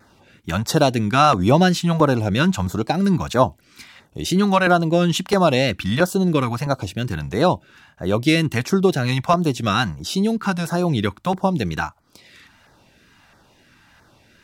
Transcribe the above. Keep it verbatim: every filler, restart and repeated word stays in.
연체라든가 위험한 신용거래를 하면 점수를 깎는 거죠. 신용거래라는 건 쉽게 말해 빌려 쓰는 거라고 생각하시면 되는데요. 여기엔 대출도 당연히 포함되지만 신용카드 사용 이력도 포함됩니다.